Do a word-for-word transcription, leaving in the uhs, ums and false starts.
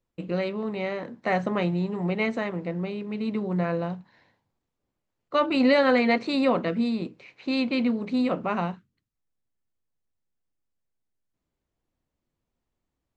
เด็กอะไรพวกเนี้ยแต่สมัยนี้หนูไม่แน่ใจเหมือนกันไม่ไม่ได้ดูนานแล้วก็มีเรื่องอะไรนะที่หยดอะพี่พี่ได้ดูที่หยดป่ะคะ